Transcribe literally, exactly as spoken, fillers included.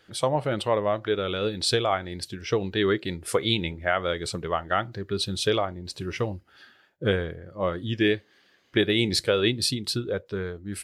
I sommerferien, tror jeg det var, blev der lavet en selvejende institution. Det er jo ikke en forening herværket, som det var engang. Det er blevet til en selvejende institution. Øh, og i det blev det egentlig skrevet ind i sin tid, at øh, vi